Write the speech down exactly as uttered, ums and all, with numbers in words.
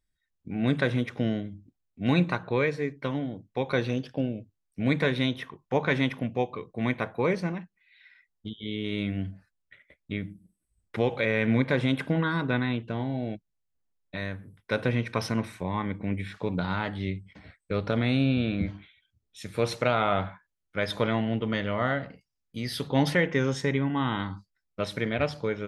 Muita gente com muita coisa, então pouca gente com muita gente, pouca gente com pouca, com muita coisa, né? E, e pou- é, muita gente com nada, né? Então, tanta gente passando fome, com dificuldade. Eu também, se fosse para para escolher um mundo melhor, isso com certeza seria uma das primeiras coisas.